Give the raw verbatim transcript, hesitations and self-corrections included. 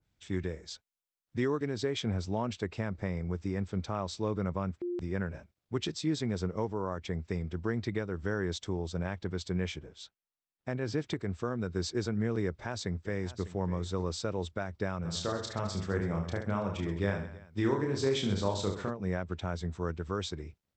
few days. The organization has launched a campaign with the infantile slogan of Unf the Internet, which it's using as an overarching theme to bring together various tools and activist initiatives. And as if to confirm that this isn't merely a passing phase before Mozilla settles back down and starts concentrating on technology again, the organization is also currently advertising for a diversity,